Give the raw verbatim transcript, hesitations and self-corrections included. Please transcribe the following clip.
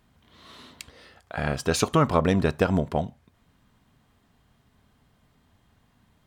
Euh, c'était surtout un problème de thermopompe.